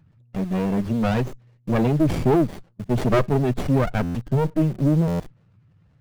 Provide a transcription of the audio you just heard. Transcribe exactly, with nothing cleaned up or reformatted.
A ideia era demais. E além dos shows, o festival prometia abrir camping e uma